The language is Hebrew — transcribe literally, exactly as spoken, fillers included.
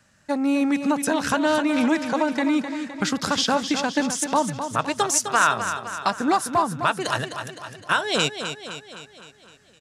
אני מתנצל חנה, אני לא התכוונתי, אני פשוט חשבתי שאתם ספאם. מה פתאום ספאם? אתם לא ספאם. מה פתאום? אריק!